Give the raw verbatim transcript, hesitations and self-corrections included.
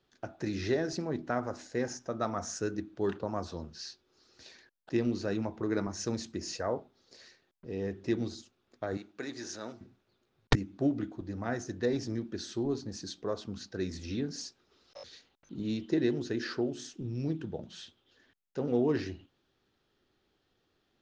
a trigésima oitava Festa da Maçã de Porto Amazonas. Temos aí uma programação especial, é, temos aí previsão de público de mais de dez mil pessoas nesses próximos três dias e teremos aí shows muito bons. Então hoje